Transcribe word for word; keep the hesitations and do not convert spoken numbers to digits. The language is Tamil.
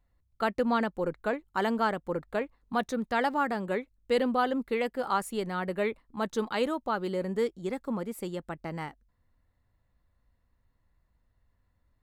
கட்டுமானப் பொருட்கள், அலங்காரப் பொருட்கள் மற்றும் தளவாடங்கள் பெரும்பாலும் கிழக்கு ஆசிய நாடுகள் மற்றும் ஐரோப்பாவிலிருந்து இறக்குமதி செய்யப்பட்டன.